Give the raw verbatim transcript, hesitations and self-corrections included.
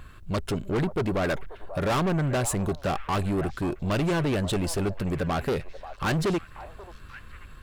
மற்றும் ஒளிப்பதிவாளர் ராமநந்தா செங்குத்தா ஆகியோருக்கு மரியாதை அஞ்சலி செலுத்தும் விதமாக அஞ்சலி